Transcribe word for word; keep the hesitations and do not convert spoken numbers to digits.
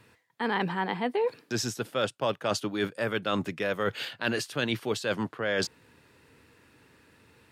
And I'm Hannah Heather. This is the first podcast that we've ever done together, and it's twenty-four seven prayers.